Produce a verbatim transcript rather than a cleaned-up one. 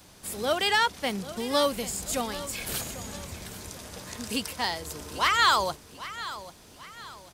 Let's load it up and blow this joint. Because, wow!